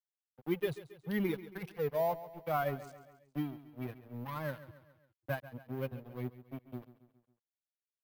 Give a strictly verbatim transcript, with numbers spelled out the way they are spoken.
We just really appreciate all that you guys do. We admire that you do it in the way that you do it.